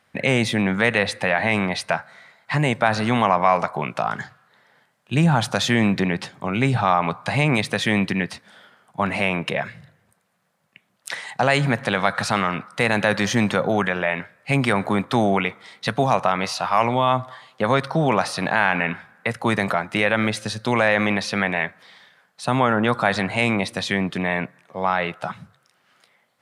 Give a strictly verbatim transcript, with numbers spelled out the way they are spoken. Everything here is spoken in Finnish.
ei synny vedestä ja hengestä, hän ei pääse Jumalan valtakuntaan. Lihasta syntynyt on lihaa, mutta hengestä syntynyt on henkeä. Älä ihmettele, vaikka sanon, teidän täytyy syntyä uudelleen. Henki on kuin tuuli, se puhaltaa missä haluaa, ja voit kuulla sen äänen, et kuitenkaan tiedä mistä se tulee ja minne se menee. Samoin on jokaisen hengestä syntyneen laita.